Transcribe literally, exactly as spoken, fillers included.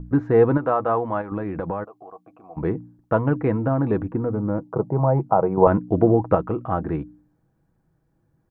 ഒരു സേവനദാതാവുമായുള്ള ഇടപാട് ഉറപ്പിക്കും മുമ്പേ തങ്ങൾക്ക് എന്താണ് ലഭിക്കുന്നതെന്ന് കൃത്യമായി അറിയുവാൻ ഉപഭോക്താക്കൾ ആഗ്രഹിക്കും.